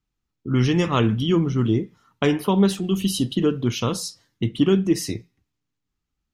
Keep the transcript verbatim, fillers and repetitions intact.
Le général Guillaume Gelée a une formation d'officier pilote de chasse et pilote d'essai.